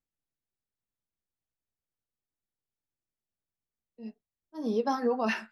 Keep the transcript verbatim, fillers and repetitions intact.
对，那你一般如果